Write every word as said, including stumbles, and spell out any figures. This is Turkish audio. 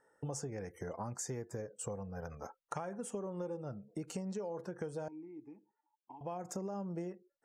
olması gerekiyor anksiyete sorunlarında. Kaygı sorunlarının ikinci ortak özelliği de abartılan bir